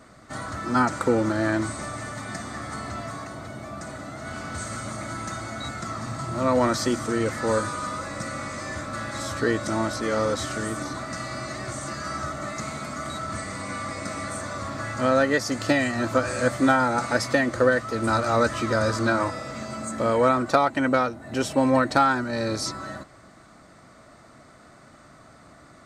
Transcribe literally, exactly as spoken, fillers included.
Not cool, man. I don't want to see three or four streets. I want to see all the streets. Well, I guess you can. If, if not, I stand corrected and I'll, I'll let you guys know. But what I'm talking about just one more time is